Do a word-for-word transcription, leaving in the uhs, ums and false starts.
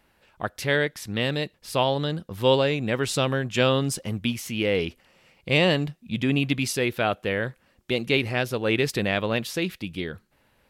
Arc'teryx, Mamet, Solomon, Volley, Neversummer, Jones, and B C A. And you do need to be safe out there. Bentgate has the latest in avalanche safety gear.